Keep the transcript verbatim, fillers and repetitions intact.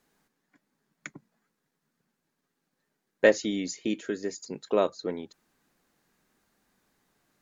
Better use heat-resistant gloves when you